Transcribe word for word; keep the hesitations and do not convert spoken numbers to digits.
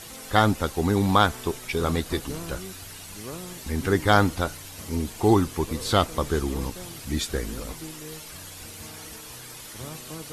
canta come un matto, ce la mette tutta. Mentre canta, un colpo di zappa per uno li stendono.